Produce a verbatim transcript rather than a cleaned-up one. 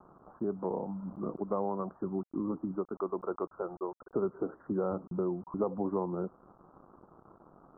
bo udało nam się wrócić do tego dobrego trendu, który przez chwilę był zaburzony.